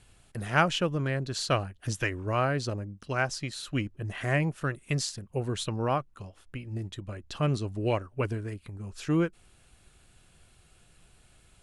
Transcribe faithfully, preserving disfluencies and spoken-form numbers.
And how shall the man decide as they rise on a glassy sweep and hang for an instant over some rock gulf beaten into by tons of water, whether they can go through it